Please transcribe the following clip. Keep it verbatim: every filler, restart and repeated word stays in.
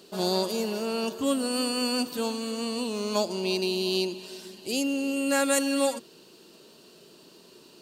إن كنتم مؤمنين إنما المؤمنين